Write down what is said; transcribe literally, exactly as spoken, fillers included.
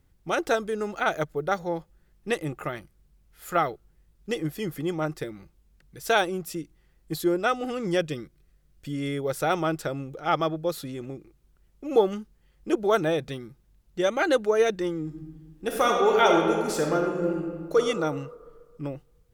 Mantam binom a ɛpo da hɔ ne nkran, fraw ne mfimfini mantam mu. Na saa nti, nsuonam ho nyɛ den pii wɔ saa mantam a mabobɔ so yi mu. Mmom, ne boɔ na ɛyɛ den. Deɛ ɛma ne boɔ yɛ den ne fango a wɔde gu hyɛma no mu kɔyi nam no